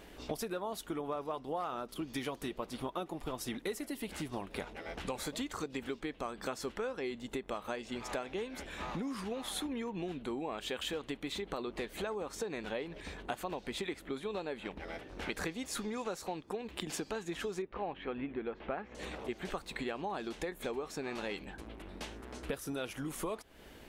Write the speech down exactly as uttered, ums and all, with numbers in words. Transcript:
On sait d'avance que l'on va avoir droit à un truc déjanté, pratiquement incompréhensible, et c'est effectivement le cas. Dans ce titre, développé par Grasshopper et édité par Rising Star Games, nous jouons Sumio Mondo, un chercheur dépêché par l'hôtel Flower Sun and Rain afin d'empêcher l'explosion d'un avion. Mais très vite, Sumio va se rendre compte qu'il se passe des choses étranges sur l'île de Lost Pass, et plus particulièrement à l'hôtel Flower Sun and Rain. Personnage loufoque,